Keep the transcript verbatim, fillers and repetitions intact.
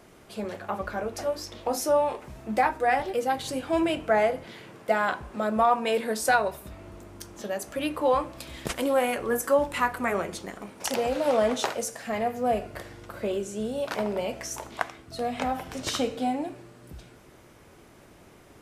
Came like avocado toast. Also, that bread is actually homemade bread that my mom made herself. So that's pretty cool. Anyway, let's go pack my lunch now. Today my lunch is kind of like crazy and mixed. So I have the chicken,